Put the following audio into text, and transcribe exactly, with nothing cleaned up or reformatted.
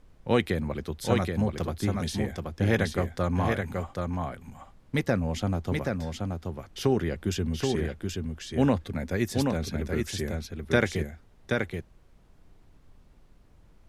Oikein valitut sanat, Oikein muuttavat, valitut ihmisiä, sanat muuttavat ja heidän kauttaan maailmaa. Heidän kauttaan maailmaa. Mitä nuo sanat ovat? Mitä nuo sanat ovat? Suuria kysymyksiä, Suuria kysymyksiä. Unohtuneita itsestäänselvyyksiä, itsestäänselvyyksiä. Tärkeitä, tärkeitä.